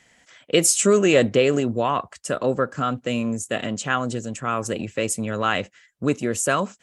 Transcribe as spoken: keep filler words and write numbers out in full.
It's truly a daily walk to overcome things that and challenges and trials that you face in your life with yourself